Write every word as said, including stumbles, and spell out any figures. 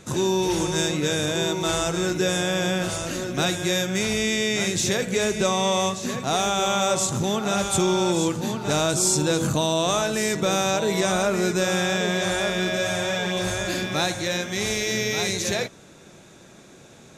خونه مرده مگه میشه گدا از خونتون دست خالی برگرده؟ مگه میشه